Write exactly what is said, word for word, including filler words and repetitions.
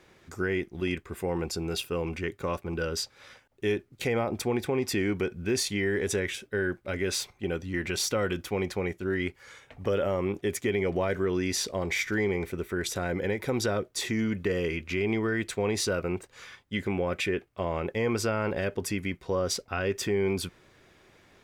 Great lead performance in this film, Jake Kaufman does. It came out in twenty twenty-two, but this year it's actually, or I guess, you know, the year just started, twenty twenty-three, but um, it's getting a wide release on streaming for the first time, and it comes out today, January twenty-seventh. You can watch it on Amazon, Apple T V Plus, iTunes.